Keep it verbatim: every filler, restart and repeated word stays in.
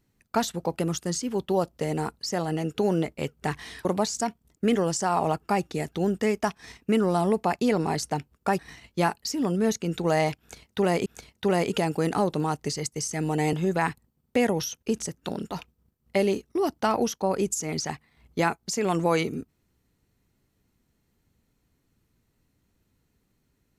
Kasvukokemusten sivutuotteena sellainen tunne, että turvassa minulla saa olla kaikkia tunteita, minulla on lupa ilmaista kaikki. Ja silloin myöskin tulee, tulee, tulee ikään kuin automaattisesti semmoinen hyvä perusitsetunto. Eli luottaa uskoa itseensä ja silloin voi